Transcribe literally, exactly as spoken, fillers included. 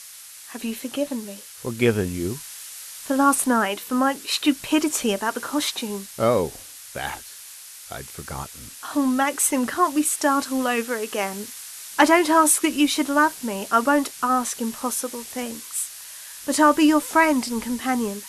Have you forgiven me? Forgiven you? For last night, for my stupidity about the costume. Oh, that. I'd forgotten. Oh, Maxim, can't we start all over again? I don't ask that you should love me. I won't ask impossible things. But I'll be your friend and companion.